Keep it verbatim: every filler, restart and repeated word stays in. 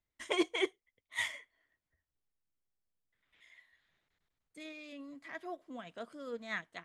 จริงถ้าถูกหวยก็คือเนี่ยกะ